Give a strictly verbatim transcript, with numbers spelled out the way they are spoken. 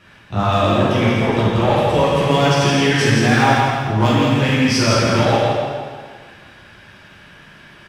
Uh, working at Portland Golf Club for the last ten years and now running things uh, golf.